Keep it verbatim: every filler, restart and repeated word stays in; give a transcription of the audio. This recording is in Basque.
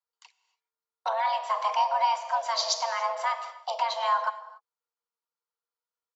Ona litzateke gure hezkuntza sistemarentzat ikasleok